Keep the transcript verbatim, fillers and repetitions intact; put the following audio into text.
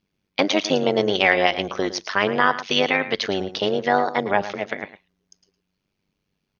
Entertainment in the area includes Pine Knob Theater between Caneyville and Rough River.